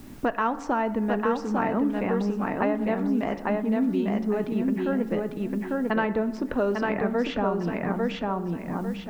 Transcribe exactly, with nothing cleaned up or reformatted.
But outside the members outside of my own family, my own I have never met I have never met who had even heard of it, even heard of and I don't suppose and I ever shall I ever shall meet one.